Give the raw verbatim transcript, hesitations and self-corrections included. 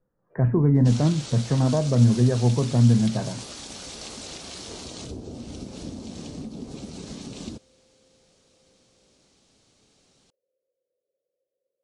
Kasu gehienetan, pertsona bat baino gehiagoko tandemetara.